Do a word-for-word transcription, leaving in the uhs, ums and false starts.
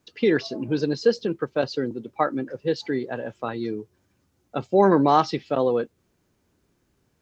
Peterson, who's an assistant professor in the Department of History at F I U, a former Massey Fellow at